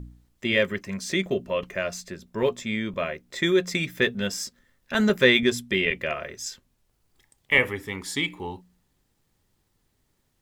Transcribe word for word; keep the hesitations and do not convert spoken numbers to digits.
The Everything Sequel podcast is brought to you by Tuity Fitness and the Vegas Beer Guys. Everything Sequel.